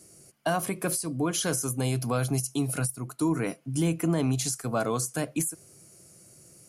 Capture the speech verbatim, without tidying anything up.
Африка все больше осознает важность инфраструктуры для экономического роста и социального развития.